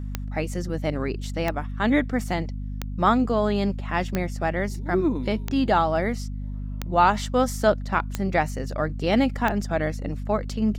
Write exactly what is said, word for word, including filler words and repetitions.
prices within reach. They have one hundred percent Mongolian cashmere sweaters from Ooh. fifty dollars, washable silk tops and dresses, organic cotton sweaters in fourteen